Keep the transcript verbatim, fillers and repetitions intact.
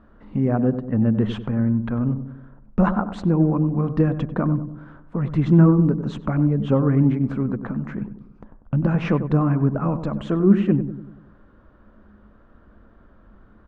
he added in a despairing tone. "Perhaps no one will dare to come, for it is known that the Spaniards are ranging through the country, and I shall die without absolution."